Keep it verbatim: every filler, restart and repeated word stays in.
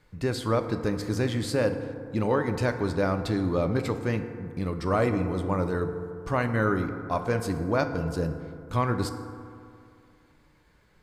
disrupted things, because as you said, you know, Oregon Tech was down to uh, Mitchell Fink, you know, driving was one of their primary offensive weapons, and Connor just